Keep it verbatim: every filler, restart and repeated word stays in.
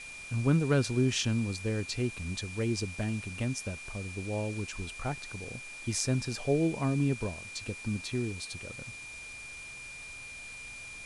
And when the resolution was there taken to raise a bank against that part of the wall which was practicable, he sent his whole army abroad to get the materials together.